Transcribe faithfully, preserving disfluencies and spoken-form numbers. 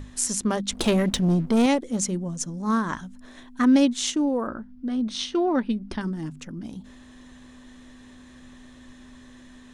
as much cared to me dead as he was alive. I made sure, made sure he'd come after me.